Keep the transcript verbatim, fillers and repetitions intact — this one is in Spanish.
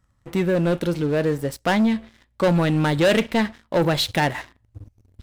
en otros lugares de España, como en Mallorca o Baixcara.